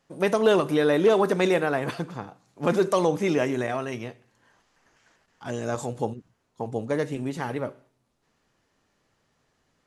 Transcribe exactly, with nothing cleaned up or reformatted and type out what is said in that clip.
ไม่ต้องเลือกหรอกเรียนอะไรเลือกว่าจะไม่เรียนอะไรมากกว่ามันต้องลงที่เหลืออยู่แล้วอะไรอย่างเงี้ยเออแล้วของผมของผมก็จะทิ้งวิชาที่แบบ